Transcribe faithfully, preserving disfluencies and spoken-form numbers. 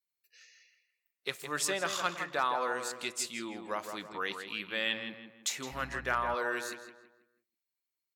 If we're saying one hundred dollars gets you roughly break even, two hundred dollars